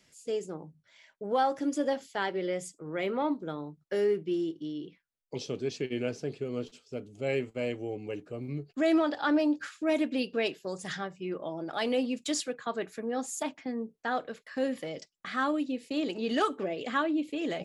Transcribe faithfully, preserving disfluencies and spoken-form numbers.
saison. Welcome to the fabulous Raymond Blanc O B E. Enchanté, Sheila. Thank you very much for that very, very warm welcome. Raymond, I'm incredibly grateful to have you on. I know you've just recovered from your second bout of COVID. How are you feeling? You look great. How are you feeling?